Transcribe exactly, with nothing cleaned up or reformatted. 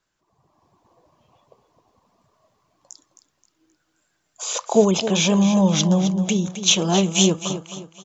сколько же можно убить человека